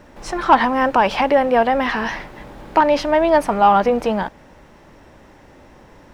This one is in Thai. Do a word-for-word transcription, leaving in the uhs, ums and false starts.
ฉันขอทำงานต่อแค่เดือนเดียวได้ไหมคะตอนนี้ฉันไม่มีเงินสำรองแล้วจริงๆอะ